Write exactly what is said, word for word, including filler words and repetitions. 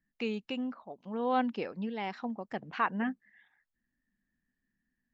Kỳ kinh khủng luôn, kiểu như là, không có cẩn thận á.